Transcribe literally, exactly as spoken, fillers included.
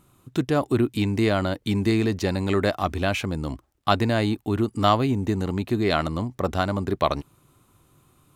കരുത്തുറ്റ ഒരു ഇന്ത്യയാണ് ഇന്ത്യയിലെ ജനങ്ങളുടെ അഭിലാഷമെന്നും അതിനായി ഒരു നവ ഇന്ത്യ നിർമ്മിക്കുകയാണെന്നും പ്രധാനമന്ത്രി പറഞ്ഞു.